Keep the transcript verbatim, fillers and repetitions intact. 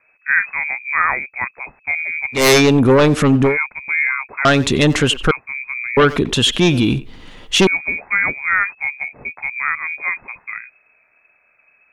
Day and going from door trying to interest per work at Tuskegee, she